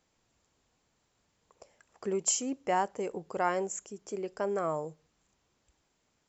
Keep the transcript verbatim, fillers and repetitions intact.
включи пятый украинский телеканал